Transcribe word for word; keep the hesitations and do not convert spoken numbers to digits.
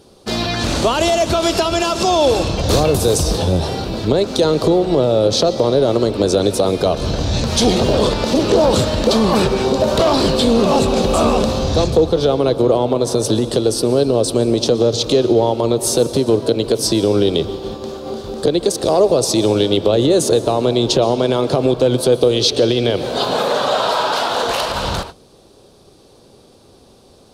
Բարի երեկո վիտամինակու։ Բարև ձեզ։ Մենք կյանքում շատ բաներ անում ենք մեզանից անկախ։ Կամ փոքր ժամանակ, որ ամանը սենց լիքը լսնում են ու ասում են միջև վերջ կեր ու ամանդ սրբի, որ կնիկըց սիրուն լինի։ Կնիկս կարող է սիրուն լինի, բա ես այդ ամեն ինչը ամեն անգամ ուտելուց հետո ինչ կլինեմ։